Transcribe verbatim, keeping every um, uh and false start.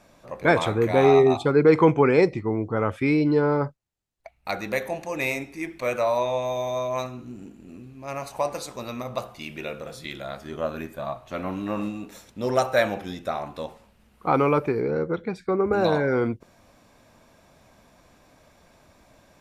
Proprio Eh, c'ha dei bei, manca, c'ha dei bei componenti comunque, Rafinha. ha dei bei componenti, però mm, è una squadra secondo me abbattibile il Brasile, eh, ti dico la verità. Cioè non, non- non la temo più di tanto. Ah, non la te, eh, perché secondo No. me